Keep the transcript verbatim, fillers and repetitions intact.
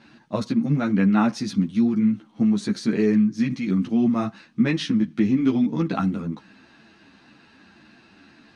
Aus dem Umgang der Nazis mit Juden, Homosexuellen, Sinti und Roma, Menschen mit Behinderung und anderen.